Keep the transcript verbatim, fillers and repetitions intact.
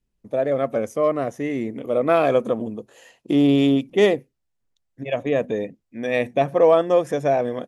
Entraría una persona así, no- pero nada del otro mundo. ¿Y qué? Mira, fíjate, me estás probando, o sea, o sea, me